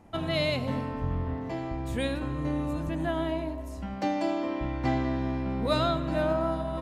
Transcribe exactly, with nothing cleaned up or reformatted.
Through the night, well, no.